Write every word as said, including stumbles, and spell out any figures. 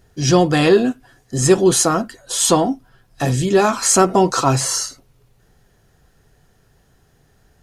Jambel, zéro cinq, cent à Villars-Saint-Pancrace